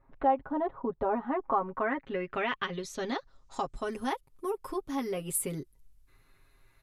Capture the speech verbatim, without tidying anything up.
কাৰ্ডখনত সুতৰ হাৰ কম কৰাক লৈ কৰা আলোচনা সফল হোৱাত মোৰ খুব ভাল লাগিছিল।